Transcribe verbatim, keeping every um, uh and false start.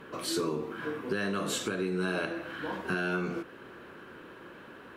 so they're not spreading their um,